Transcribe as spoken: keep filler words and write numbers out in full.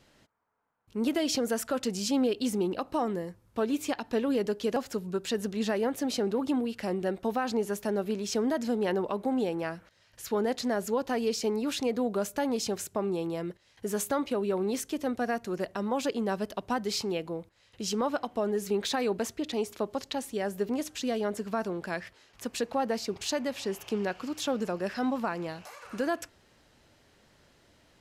Nie daj się zaskoczyć zimie i zmień opony. Policja apeluje do kierowców, by przed zbliżającym się długim weekendem poważnie zastanowili się nad wymianą ogumienia. Słoneczna, złota jesień już niedługo stanie się wspomnieniem. Zastąpią ją niskie temperatury, a może i nawet opady śniegu. Zimowe opony zwiększają bezpieczeństwo podczas jazdy w niesprzyjających warunkach, co przekłada się przede wszystkim na krótszą drogę hamowania. Dodatkowo